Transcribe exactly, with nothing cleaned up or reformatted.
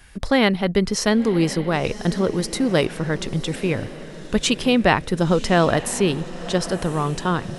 The plan had been to send Louise away until it was too late for her to interfere, but she came back to the hotel at sea just at the wrong time.